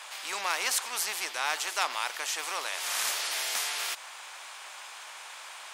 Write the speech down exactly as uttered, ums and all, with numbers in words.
e uma exclusividade da marca Chevrolet.